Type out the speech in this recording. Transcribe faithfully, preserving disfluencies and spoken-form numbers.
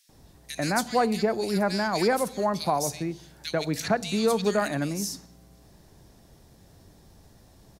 And that's why you get what we have now. We have a foreign policy that we cut deals with our enemies.